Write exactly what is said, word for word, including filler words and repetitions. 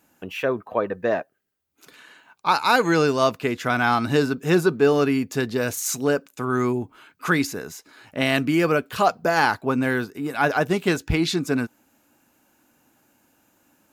and showed quite a bit. I, I really love Kaytron Allen, his his ability to just slip through creases and be able to cut back when there's, you know, I, I think his patience and his